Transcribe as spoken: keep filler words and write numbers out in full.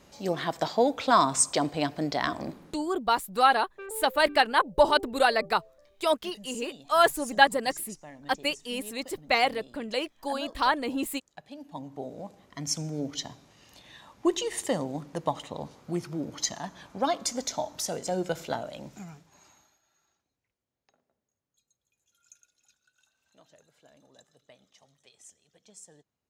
You'll have the whole class jumping up and down. Tour bus द्वारा सफर करना बहुत बुरा ਲੱਗਾ ਕਿਉਂਕਿ ਇਹ ਅਸੁਵਿਧਾਜਨਕ ਸੀ ਅਤੇ ਇਸ ਵਿੱਚ ਪੈਰ ਰੱਖਣ ਲਈ ਕੋਈ ਥਾਂ ਨਹੀਂ ਸੀ. A ping pong ball and some water. Would you fill the bottle with water right to the top so it's overflowing? All right. Not overflowing all over the bench, obviously, but just so that